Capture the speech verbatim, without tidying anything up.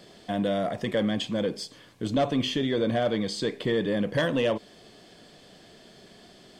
And uh, I think I mentioned that it's there's nothing shittier than having a sick kid. And apparently I